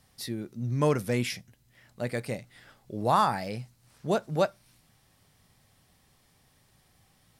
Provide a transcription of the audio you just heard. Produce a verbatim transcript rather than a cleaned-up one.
to motivation. Like, okay, why, what, what,